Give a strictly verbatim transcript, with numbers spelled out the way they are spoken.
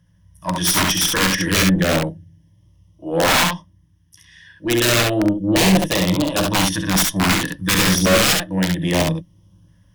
I'll just let you scratch your head and go, what? We know one thing, at least at this point, that is not going to be on the